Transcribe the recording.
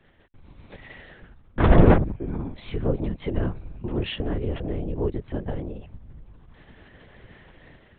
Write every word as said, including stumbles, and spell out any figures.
Сегодня у тебя больше, наверное, не будет заданий.